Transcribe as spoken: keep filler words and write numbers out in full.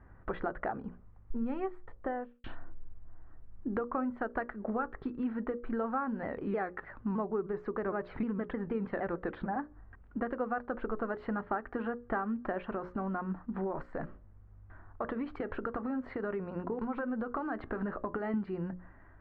pośladkami. Nie jest też do końca tak gładki i wydepilowany, jak mogłyby sugerować filmy czy zdjęcia erotyczne. Dlatego warto przygotować się na fakt, że tam też rosną nam włosy. Oczywiście, przygotowując się do rimingu, możemy dokonać pewnych oględzin